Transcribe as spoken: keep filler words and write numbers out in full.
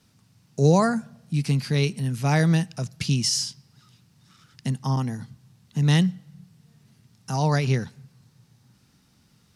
or you can create an environment of peace and honor. Amen? All right here.